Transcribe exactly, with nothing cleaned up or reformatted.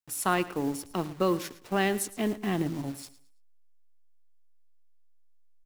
cycles of both plants and animals.